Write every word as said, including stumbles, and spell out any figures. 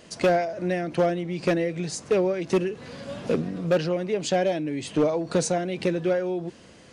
کە نەیانتوانی بیکەنە یەکلیستەوە ئیتر بەرژەوەندی ئەم شارەیان نوویستووە ئەو کەسانەی کە لە دوایەوە